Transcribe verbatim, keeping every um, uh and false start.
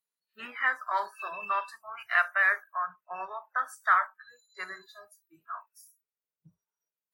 He has also notably appeared on all of the Star Trek television spin-offs.